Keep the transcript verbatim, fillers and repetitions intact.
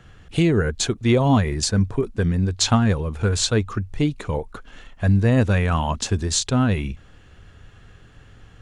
Hera took the eyes and put them in the tail of her sacred peacock, and there they are to this day.